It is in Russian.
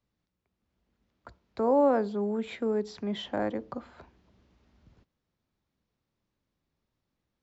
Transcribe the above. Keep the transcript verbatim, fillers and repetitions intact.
кто озвучивает смешариков